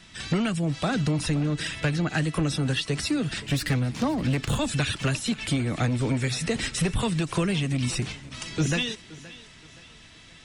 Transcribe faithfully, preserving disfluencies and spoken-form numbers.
Nous n'avons pas d'enseignants, par exemple, à l'école nationale d'architecture, jusqu'à maintenant, les profs d'art plastique qui, à niveau universitaire, c'est des profs de collège et de lycée.